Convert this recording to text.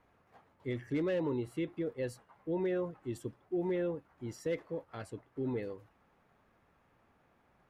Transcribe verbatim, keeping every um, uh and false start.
El clima del municipio es húmedo y subhúmedo y seco a subhúmedo.